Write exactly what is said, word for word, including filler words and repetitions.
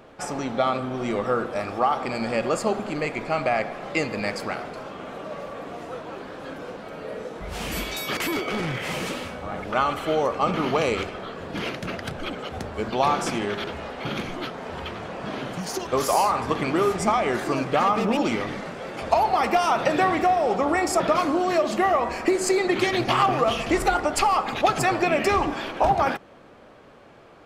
To leave Don Julio hurt and rocking in the head. Let's hope he can make a comeback in the next round. All right, round four underway. Good blocks here. Those arms looking really tired from Don Julio. Oh my God, and there we go. The ringside Don Julio's girl. He seemed to getting power up. He's got the top. What's him gonna do? Oh my